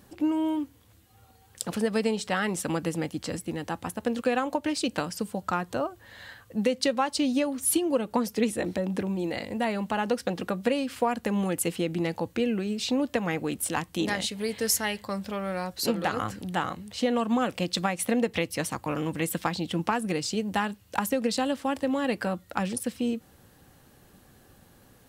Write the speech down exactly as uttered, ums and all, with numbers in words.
nu... A fost nevoie de niște ani să mă dezmeticez din etapa asta, pentru că eram copleșită, sufocată de ceva ce eu singură construisem pentru mine. Da, e un paradox, pentru că vrei foarte mult să fie bine copilului și nu te mai uiți la tine. Da, și vrei tu să ai controlul absolut. Da, da. Și e normal că e ceva extrem de prețios acolo, nu vrei să faci niciun pas greșit, dar asta e o greșeală foarte mare, că ajungi să fii